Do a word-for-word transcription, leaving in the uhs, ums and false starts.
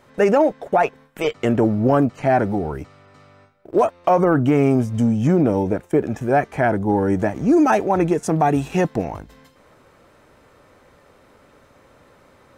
they don't quite fit into one category. What other games do you know that fit into that category that you might want to get somebody hip on?